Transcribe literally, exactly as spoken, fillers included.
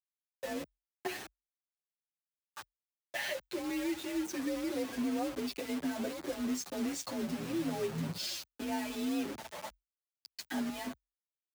Meu Jesus, eu me lembro de uma vez que a gente tava brincando de esconde-esconde de noite. E aí, a minha